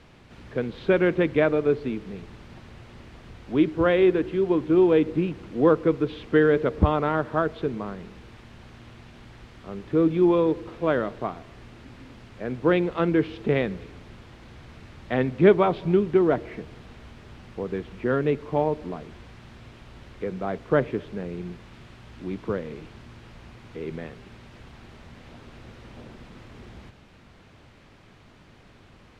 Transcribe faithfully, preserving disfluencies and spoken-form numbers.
consider together this evening. We pray that you will do a deep work of the Spirit upon our hearts and minds until you will clarify and bring understanding and give us new direction for this journey called life. In thy precious name we pray. Amen.